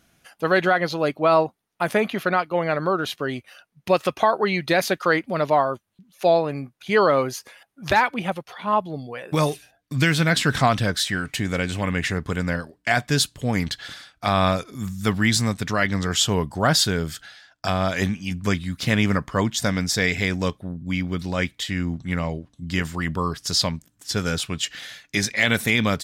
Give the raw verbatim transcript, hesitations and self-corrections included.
The Red Dragons are like, well, I thank you for not going on a murder spree, but the part where you desecrate one of our fallen heroes, that we have a problem with. Well, there's an extra context here, too, that I just want to make sure I put in there. At this point, uh, the reason that the dragons are so aggressive, uh, and you, like you can't even approach them and say, hey, look, we would like to, you know, give rebirth to some to this, which is anathema